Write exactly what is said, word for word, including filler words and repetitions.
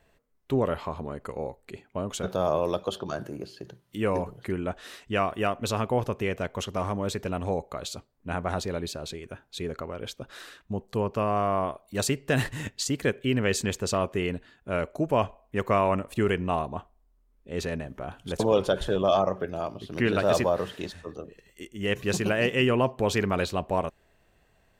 tuore hahmo, eikö ookin? Vai onko se... Taitaa olla, koska mä en tiedä siitä. Joo, Tiedä. kyllä. Ja, ja me saadaan kohta tietää, koska tämä hahmo esitellään Hawkeissa. Nähdään vähän siellä lisää siitä, siitä kaverista. Mut tuota, ja sitten Secret Invasionista saatiin äh, kuva, joka on Furyn naama. Ei se enempää. Samuel Jacksonilla on arpi naamassa, kyllä, mikä saa avaruuskiskolta. Jep, ja sillä ei, ei ole lappua silmällä, sillä on parta.